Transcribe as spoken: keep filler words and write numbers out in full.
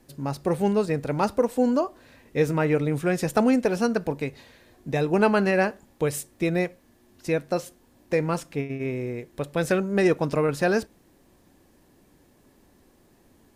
más profundos, y entre más profundo es mayor la influencia. Está muy interesante porque de alguna manera pues tiene ciertos temas que pues pueden ser medio controversiales,